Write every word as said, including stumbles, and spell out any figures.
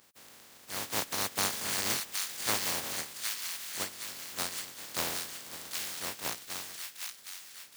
有個亞伯喺秀茂坪永利道唔見左個銀包